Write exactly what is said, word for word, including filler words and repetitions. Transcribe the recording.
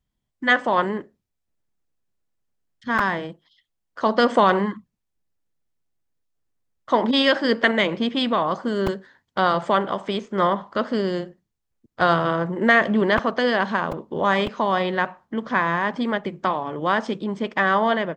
หน้าฟอนต์ใช่เคาน์เตอร์ฟอนต์ของพี่ก็คือตำแหน่งที่พี่บอกก็คือเอ่อฟอนต์ออฟฟิศเนาะก็คือเอ่อหน้าอยู่หน้าเคาน์เตอร์อะค่ะไว้คอยรับลูกค้าที่มาติดต่อหรือว่าเช็คอินเช็คเอาท์อะไรแบบ